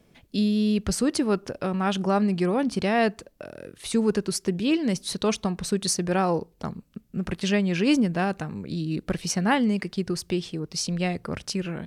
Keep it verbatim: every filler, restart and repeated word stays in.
И, по сути, вот наш главный герой, он теряет всю вот эту стабильность, все то, что он, по сути, собирал там на протяжении жизни, да, там и профессиональные какие-то успехи, вот и семья, и квартира,